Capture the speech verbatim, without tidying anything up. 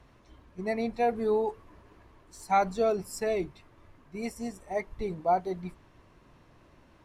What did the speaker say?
In an interview, Sahgal said, "This is acting, but a different kind."